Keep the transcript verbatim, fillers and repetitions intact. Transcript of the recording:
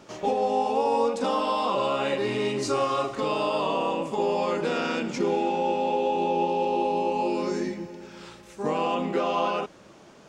O tidings of comfort and joy from God.